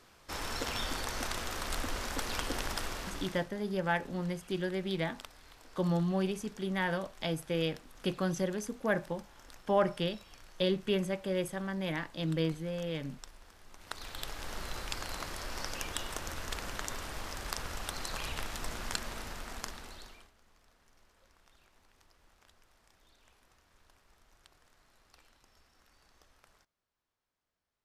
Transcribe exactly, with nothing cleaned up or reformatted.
Y trata de llevar un estilo de vida como muy disciplinado, este, que conserve su cuerpo, porque él piensa que de esa manera, en vez de...